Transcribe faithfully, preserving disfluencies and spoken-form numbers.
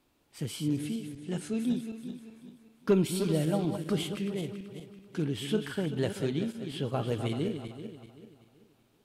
Ça signifie la folie, comme si la langue postulait que le secret de la folie sera révélé